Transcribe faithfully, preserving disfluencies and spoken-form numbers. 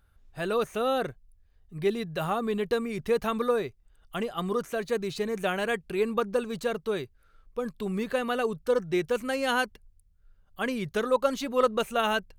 Hello sir! गेली दहा मिनिटं मी इथे थांबलोय आणि अमृतसरच्या दिशेने जाणाऱ्या ट्रेनबद्दल विचारतोय, पण तुम्ही काय मला उत्तर देतच नाही आहात आणि इतर लोकांशी बोलत बसला आहात.